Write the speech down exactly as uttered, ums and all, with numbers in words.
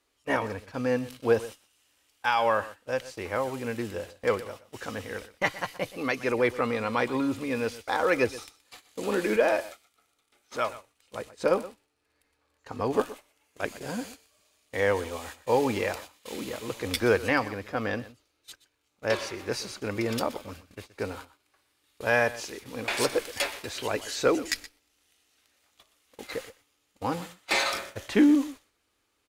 Now we're going to come in with our, let's see, how are we going to do this? Here we go. We'll come in here. You might get away from me and I might lose me in asparagus. I want to do that. So, like so. Come over, like that. There we are. Oh yeah. Oh yeah, looking good. Now we're going to come in. Let's see, this is going to be another one. Just going to, let's see, we're going to flip it just like so. Okay. One, a two,